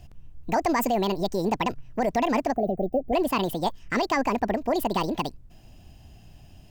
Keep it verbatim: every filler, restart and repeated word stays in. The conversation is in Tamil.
கௌதம் வாசுதேவ் மேனன் இயக்கிய இந்த படம் ஒரு தொடர் மருத்துவ கொலைகள் குறித்து புலன் விசாரணை செய்ய அமெரிக்காவுக்கு அனுப்பப்படும் போலீஸ் அதிகாரியின் கதை.